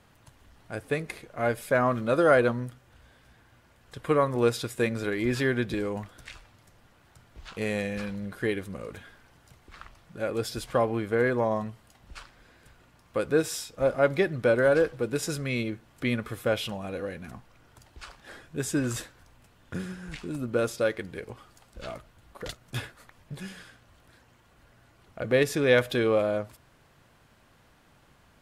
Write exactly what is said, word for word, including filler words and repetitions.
I think I've found another item to put on the list of things that are easier to do in creative mode. That list is probably very long, but this, I, I'm getting better at it, but this is me being a professional at it right now. This is, this is the best I can do. Oh, crap. I basically have to, uh,